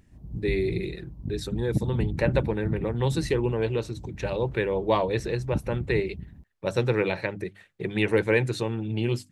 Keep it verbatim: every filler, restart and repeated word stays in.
de, de sonido de fondo, me encanta ponérmelo. No sé si alguna vez lo has escuchado, pero wow, es, es bastante, bastante relajante. Eh, mis referentes son Nils